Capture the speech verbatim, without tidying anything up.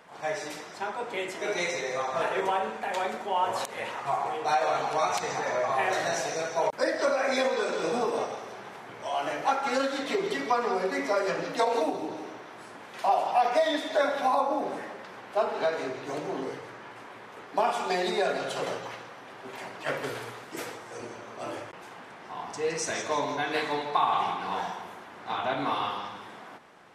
开心，唱歌加一个，加一个吼。台湾台湾歌曲，吼，台湾歌曲的吼，真正是个好。哎，倒来用就就好啊。哦，咧，啊，今日去上这款话，你家用中府，哦，啊，给伊在花府，咱自家用中府话，马斯美利亚就出来，贴贴对，安尼。哦，这是讲咱咧讲霸凌吼，啊，咱嘛。